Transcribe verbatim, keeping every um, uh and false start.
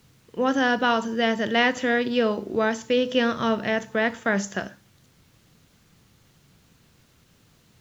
What about that letter you were speaking of at breakfast?